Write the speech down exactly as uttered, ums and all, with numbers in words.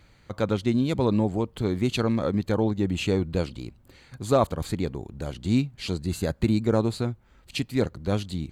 Пока дождей не было, но вот вечером метеорологи обещают дожди. Завтра в среду дожди, шестьдесят три градуса. В четверг дожди,